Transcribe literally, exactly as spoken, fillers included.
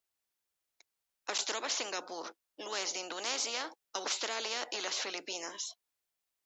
Es troba a Singapur, l'oest d'Indonèsia, Austràlia i les Filipines.